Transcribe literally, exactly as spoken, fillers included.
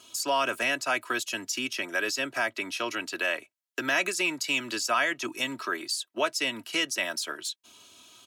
onslaught of anti-Christian teaching that is impacting children today, the magazine team desired to increase What's in Kids Answers.